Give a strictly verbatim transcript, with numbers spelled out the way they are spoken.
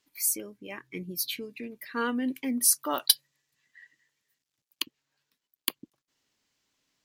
Sylvia and his children Carmen and Scott.